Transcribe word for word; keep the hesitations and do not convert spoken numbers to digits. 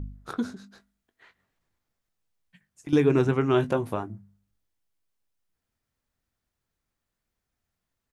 Sí le conoce, pero no es tan fan.